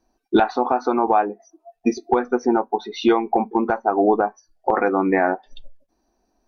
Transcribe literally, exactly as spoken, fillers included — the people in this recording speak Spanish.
Las hojas son ovales, dispuestas en oposición con puntas agudas o redondeadas.